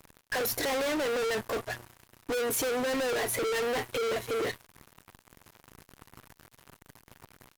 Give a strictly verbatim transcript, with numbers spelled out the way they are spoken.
Australia ganó la copa, venciendo a Nueva Zelanda en la final.